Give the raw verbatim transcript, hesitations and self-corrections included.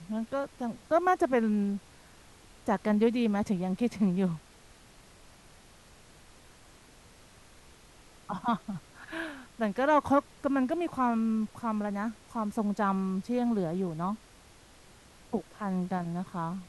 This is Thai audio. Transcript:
งั้นก็จังก็น่าจะเป็นจากกันด้วยดีไหมถึงยังคิดถึงอยู่อ๋อแต่ก็เราคบก็มันก็มีความความอะไรนะความทรงจำที่ยังเหลืออยู่เนาะผูกพันกันนะคะ